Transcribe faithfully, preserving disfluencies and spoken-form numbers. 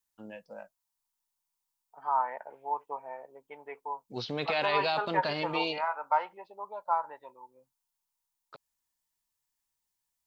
रहता है। हाँ यार वो तो है, लेकिन देखो उसमें क्या मतलब रहेगा, आजकल अपन कैसे कहीं भी। चलोगे यार, बाइक ले चलोगे या कार ले चलोगे?